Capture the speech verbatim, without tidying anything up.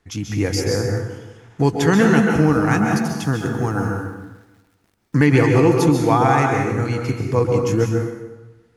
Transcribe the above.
G P S there. We'll turn in a corner. I must have turned the corner maybe a little too wide. And, you know, you take a boat, you drift